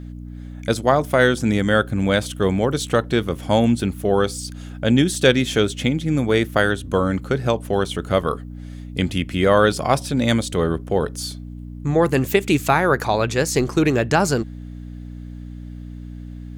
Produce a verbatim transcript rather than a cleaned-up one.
As wildfires in the American West grow more destructive of homes and forests, a new study shows changing the way fires burn could help forests recover. M T P R's Austin Amestoy reports. More than fifty fire ecologists, including a dozen